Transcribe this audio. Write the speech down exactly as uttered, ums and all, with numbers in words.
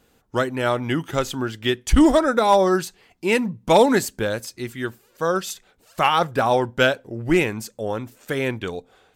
Right now, new customers get two hundred dollars in bonus bets if your first five dollar bet wins on FanDuel.